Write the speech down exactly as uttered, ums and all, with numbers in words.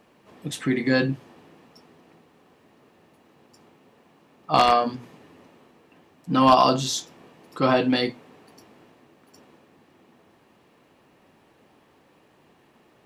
Looks pretty good. Um, no, I'll just go ahead and make